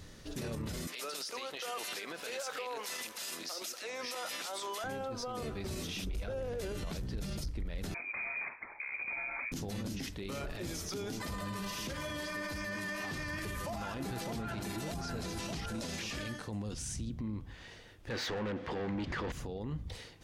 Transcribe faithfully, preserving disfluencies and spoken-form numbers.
Wir haben etwas technische Probleme, weil es relativ improvisiert ist. Es ist wesentlich schwer. Leute, das ist gemeint. Personen stehen eins zu neun Personen gegenüber. Das heißt, es ist schließlich ein Komma sieben Personen pro Mikrofon.